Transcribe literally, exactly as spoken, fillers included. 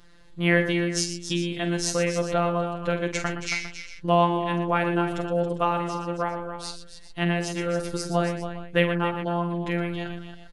Near these, he and the slave Abdallah dug a trench, long and wide enough to hold the bodies of the robbers, and as the earth was light, they were not long in doing it.